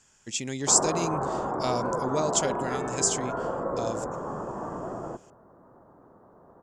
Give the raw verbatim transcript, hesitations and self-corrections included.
You know, you're studying um, a well-tread ground, the history of